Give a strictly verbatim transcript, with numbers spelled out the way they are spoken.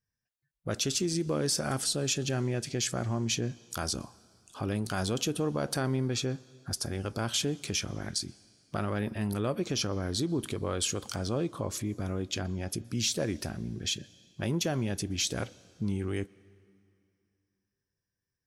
و چه چیزی باعث افزایش جمعیت کشورها میشه؟ غذا. حالا این غذا چطور باید تامین بشه؟ از طریق بخش کشاورزی. بنابراین انقلاب کشاورزی بود که باعث شد غذای کافی برای جمعیت بیشتری تامین بشه و این جمعیت بیشتر نیروی